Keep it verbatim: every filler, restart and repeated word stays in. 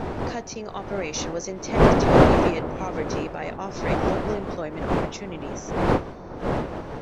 cutting operation was intended to alleviate poverty by offering local employment opportunities.